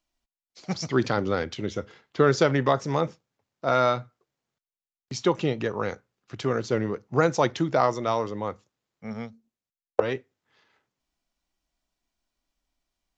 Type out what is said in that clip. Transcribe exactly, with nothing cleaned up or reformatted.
It's three times nine, two hundred seventy bucks a month. Uh, you still can't get rent for two hundred seventy. Rent's like two thousand dollars a month. Mm-hmm. Right?